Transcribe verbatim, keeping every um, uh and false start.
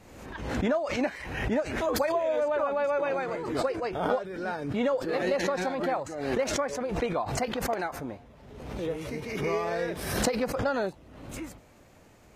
You know, you know, you know. Wait, wait, wait, wait, wait, wait, wait, wait, wait, wait, wait, wait. What? You know, let, let's try something else. Let's try something bigger. Take your phone out for me. Take your phone. No, no.